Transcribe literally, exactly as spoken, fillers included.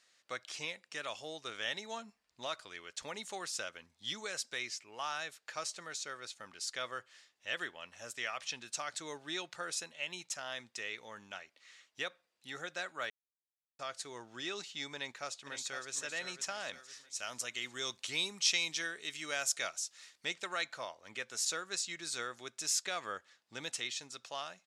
but can't get a hold of anyone? Luckily, with twenty-four seven U S-based live customer service from Discover, everyone has the option to talk to a real person anytime, day or night. Yep, you heard that right. Talk to a real human in customer service at any time. Sounds like a real game changer if you ask us. Make the right call and get the service you deserve with Discover. Limitations apply.